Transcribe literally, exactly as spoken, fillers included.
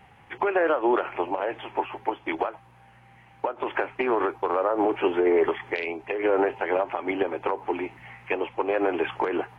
La escuela era dura, los maestros por supuesto igual. ¿Cuántos castigos recordarán muchos de los que integran esta gran familia Metrópoli que nos ponían en la escuela?